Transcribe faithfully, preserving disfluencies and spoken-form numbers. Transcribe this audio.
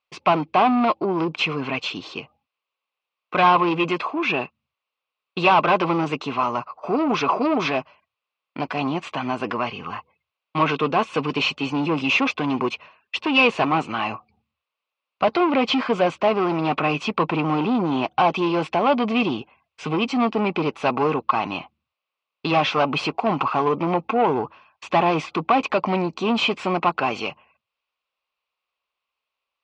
спонтанно улыбчивой врачихе. «Правый видит хуже?» Я обрадованно закивала. «Хуже, хуже!» Наконец-то она заговорила. Может, удастся вытащить из нее еще что-нибудь, что я и сама знаю. Потом врачиха заставила меня пройти по прямой линии от ее стола до двери с вытянутыми перед собой руками. Я шла босиком по холодному полу, стараясь ступать, как манекенщица на показе.